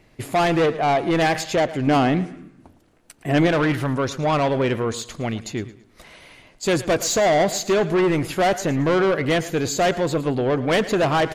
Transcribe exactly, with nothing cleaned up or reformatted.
You find it uh, in Acts chapter nine, and I'm going to read from verse one all the way to verse twenty-two. It says, "But Saul, still breathing threats and murder against the disciples of the Lord, went to the high